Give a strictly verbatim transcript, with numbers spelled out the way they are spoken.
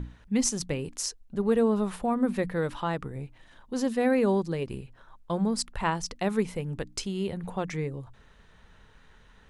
Missus Bates, the widow of a former vicar of Highbury, was a very old lady, almost past everything but tea and quadrille.